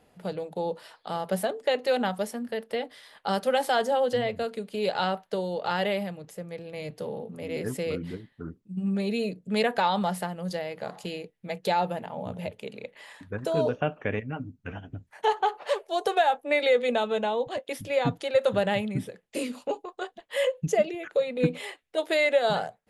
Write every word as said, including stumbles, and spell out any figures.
फलों को अ, पसंद करते हो नापसंद करते हैं, अ, थोड़ा साझा हो हम्म, जाएगा, क्योंकि आप तो आ रहे हैं मुझसे मिलने, तो मेरे से बिल्कुल बिल्कुल। मेरी मेरा काम आसान हो जाएगा कि मैं क्या बनाऊं अब है के लिए। तो बिल्कुल, बस आप करें ना बनाना। वो तो मैं अपने लिए भी ना बनाऊं, इसलिए आपके लिए तो बना ही नहीं सकती हूँ। चलिए कोई नहीं। तो फिर